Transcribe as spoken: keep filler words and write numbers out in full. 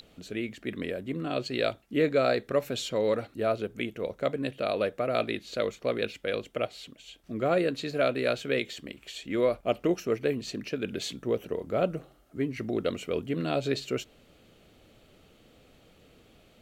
Rīgas pirmajā ģimnāzijā, iegāja profesora Jāzepa Vītola kabinetā, lai parādītu savus klavierspēles prasmes. Un gājiens izrādījās veiksmīgs, jo ar tūkstoš deviņsimt četrdesmit otro gadu viņš, būdams vēl ģimnāzistus,